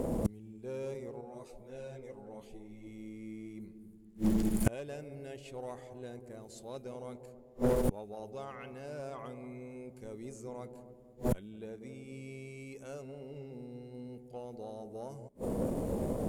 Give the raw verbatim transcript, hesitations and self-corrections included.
بسم الله الرحمن الرحيم ألم نشرح لك صدرك ووضعنا عنك وزرك الذي أنقض ظهرك